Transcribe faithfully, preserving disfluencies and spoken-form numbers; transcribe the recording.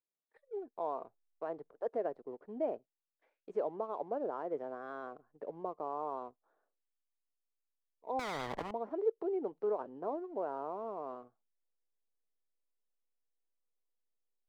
어, 완전 뿌듯해가지고. 근데 이제 엄마가, 엄마를 낳아야 되잖아. 근데 엄마가, 어, 엄마가 삼십 분이 넘도록 안 나오는 거야.